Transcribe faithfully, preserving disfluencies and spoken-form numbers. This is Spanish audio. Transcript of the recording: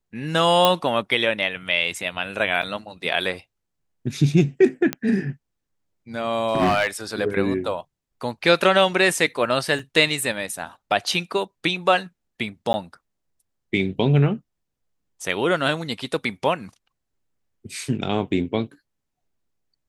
No, como que Lionel Messi, además le regalan los mundiales. No, a ver, eso se le Eh, pregunto. ¿Con qué otro nombre se conoce el tenis de mesa? Pachinko, pinball, ping pong. Ping pong, ¿no? Seguro no es muñequito ping pong. No, ping pong.